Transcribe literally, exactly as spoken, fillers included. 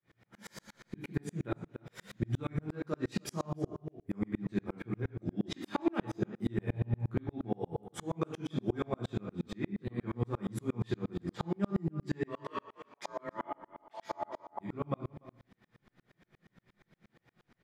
이렇게 됐습니다. 민주당이 현재까지 십사 호 영입 인재 발표를 했고 십사 호나 했어요. 예. 그리고 뭐 소방관 출신 오영환 씨라든지 변호사 이소영 씨라든지 청년 인재 그런 만